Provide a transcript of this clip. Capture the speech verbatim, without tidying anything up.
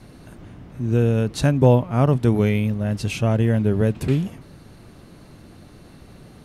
The ten ball out of the way, lands a shot here on the red three.